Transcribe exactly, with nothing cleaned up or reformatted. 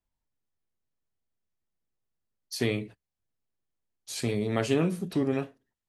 Sim, sim. Imagina no futuro, né?